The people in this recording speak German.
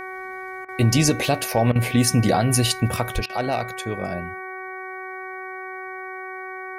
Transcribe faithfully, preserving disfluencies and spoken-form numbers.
In diese Plattformen fließen die Ansichten praktisch aller Akteure ein.